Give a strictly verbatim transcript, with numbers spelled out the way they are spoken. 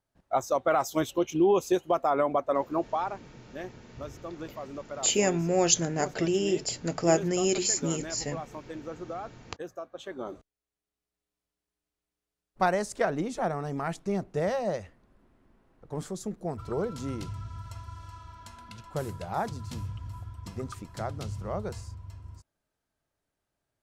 as operações continuam, sexto batalhão, um batalhão que não para, né? Nós estamos aí fazendo operações. Чем можно наклеить накладные ресницы? A população tem nos ajudado, o resultado está chegando. Parece que ali, Jarão, na imagem tem até como se fosse um controle de, de qualidade, de identificado nas drogas.